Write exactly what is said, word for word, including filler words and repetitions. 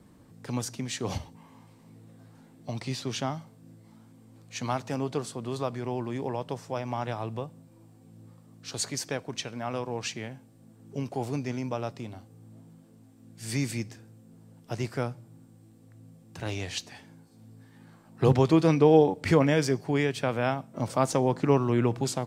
că mă schimb și eu. O închis ușa și Martin Luther s-a dus la biroul lui, a luat o foaie mare albă și a scris pe ea cu cerneală roșie un cuvânt din limba latină. Vivid, adică trăiește. L-a bătut în două pioneze cuie ce avea în fața ochilor lui, l-a pus